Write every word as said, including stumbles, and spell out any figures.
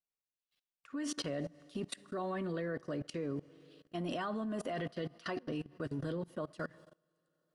Twisted keeps growing lyrically too, and the album is edited tightly with little filter.